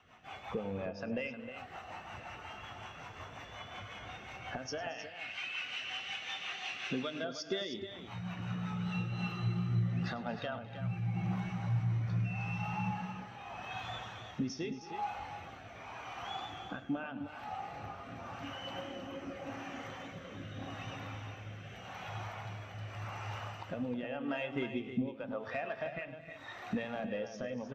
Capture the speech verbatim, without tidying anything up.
Quần là xanh đen. Hazard, Lewandowski, không thành công. Misic, Akman, ở mùa giải năm nay thì việc mua cầu thủ khá là khó khăn, nên là để xây một